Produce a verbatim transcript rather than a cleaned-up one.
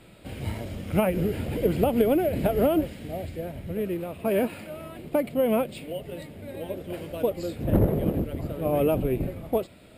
Great, it was lovely, wasn't it, that run? Nice, yeah. Really lovely. Hiya. Thank you very much. What does, what does what, oh, lovely. What's